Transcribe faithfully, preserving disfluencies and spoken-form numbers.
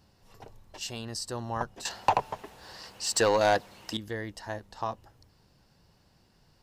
Chain is still marked, still at the very top